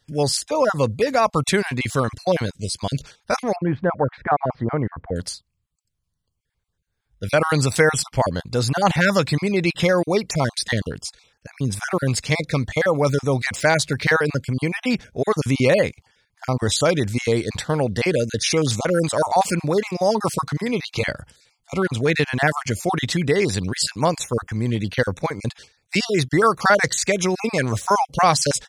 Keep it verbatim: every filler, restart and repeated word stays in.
will still have a big opportunity for employment this month, Federal News Network's Scott Maucione reports. The Veterans Affairs Department does not have a community care wait time standards. That means veterans can't compare whether they'll get faster care in the community or the V A. Congress cited V A internal data that shows veterans are often waiting longer for community care. Veterans waited an average of forty-two days in recent months for a community care appointment. V A's bureaucratic scheduling and referral process